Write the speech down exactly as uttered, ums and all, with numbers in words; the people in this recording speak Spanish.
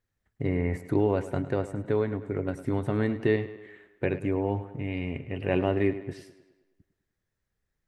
Eh, estuvo bastante, bastante bueno, pero lastimosamente perdió eh, el Real Madrid. Pues